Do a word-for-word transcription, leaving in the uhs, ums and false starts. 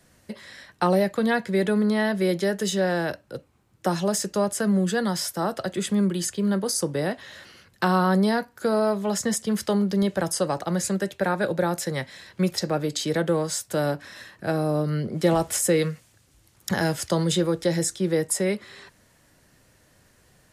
ale jako nějak vědomně vědět, že tahle situace může nastat, ať už mým blízkým nebo sobě, a nějak vlastně s tím v tom dni pracovat. A myslím teď právě obráceně. Mít třeba větší radost, dělat si v tom životě hezký věci